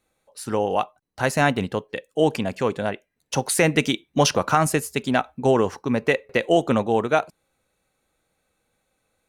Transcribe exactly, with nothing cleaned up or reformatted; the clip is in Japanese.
スローは対戦相手にとって大きな脅威となり、直線的もしくは間接的なゴールを含めてで多くのゴールが